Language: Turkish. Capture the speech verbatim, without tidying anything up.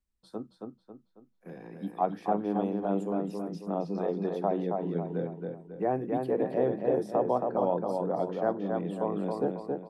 Ee, akşam yemeğinden sonra istisnasız evde çay yapılırdı. Yani bir kere evde sabah kahvaltısı ve akşam yemeği sonrası